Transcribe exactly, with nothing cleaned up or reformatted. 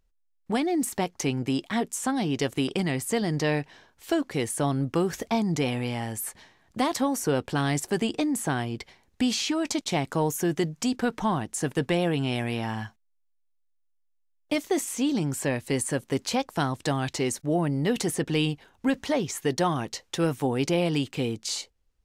When inspecting the outside of the inner cylinder, focus on both end areas. That also applies for the inside. Be sure to check also the deeper parts of the bearing area. If the sealing surface of the check valve dart is worn noticeably, replace the dart to avoid air leakage.